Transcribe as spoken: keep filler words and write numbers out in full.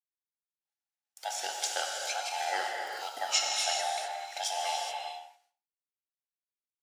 That's it, that's like a hair, action, second, doesn't mean